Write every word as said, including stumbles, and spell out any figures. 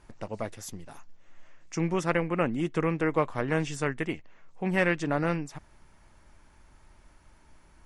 했다고 밝혔습니다. 중부사령부는 이 드론들과 관련 시설들이 홍해를 지나는